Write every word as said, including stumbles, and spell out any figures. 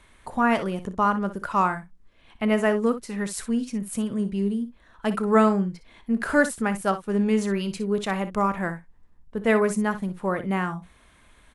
quietly at the bottom of the car, and as I looked at her sweet and saintly beauty, I groaned and cursed myself for the misery into which I had brought her. But there was nothing for it now.